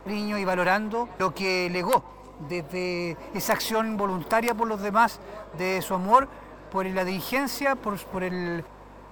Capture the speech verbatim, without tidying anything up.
Niño y valorando lo que legó desde esa acción voluntaria por los demás, de su amor por la dirigencia, por, por el